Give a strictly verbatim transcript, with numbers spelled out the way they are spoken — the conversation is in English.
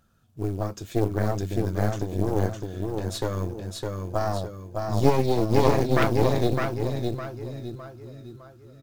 We want to feel grounded, feel in the natural world, and so, and so, wow, yeah, yeah, yeah, yeah, yeah, yeah, yeah, yeah, yeah, yeah, yeah, yeah.